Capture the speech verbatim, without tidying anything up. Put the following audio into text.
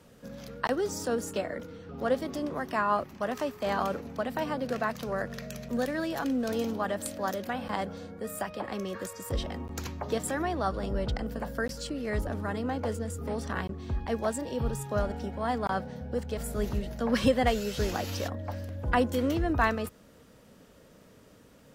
I was so scared. What if it didn't work out? What if I failed? What if I had to go back to work? Literally a million what ifs flooded my head the second I made this decision. Gifts are my love language, and for the first two years of running my business full time, I wasn't able to spoil the people I love with gifts the way that I usually like to. I didn't even buy my